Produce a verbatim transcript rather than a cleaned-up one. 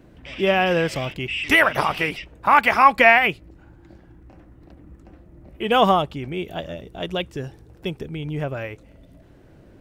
Yeah, there's Honky. Damn it, Honky! Honky, Honky! You know, Honky, me, I, I, I'd like to think that me and you have a